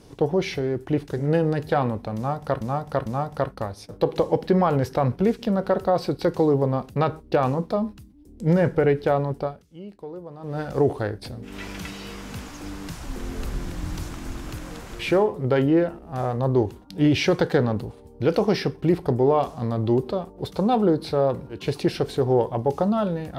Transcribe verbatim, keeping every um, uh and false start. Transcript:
того, що плівка не натягнута на, кар... на, кар... на каркасі. Тобто оптимальний стан плівки на каркасі – це коли вона натягнута, не перетягнута і коли вона не рухається. Що дає а, надув? І що таке надув? Для того, щоб плівка була надута, встановлюються частіше всього або канальні,